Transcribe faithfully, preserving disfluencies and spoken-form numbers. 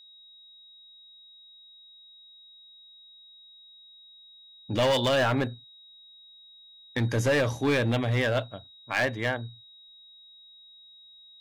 لا والله يا عم، انت زي اخويا انما هي لا عادي يعني.